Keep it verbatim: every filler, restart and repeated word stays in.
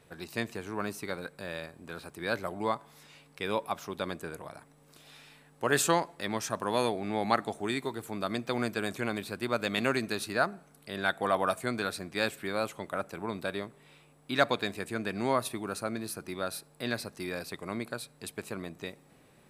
las licencias urbanísticas de, eh, de las actividades, la U L U A, quedó absolutamente derogada. Por eso, hemos aprobado un nuevo marco jurídico que fundamenta una intervención administrativa de menor intensidad en la colaboración de las entidades privadas con carácter voluntario y la potenciación de nuevas figuras administrativas en las actividades económicas, especialmente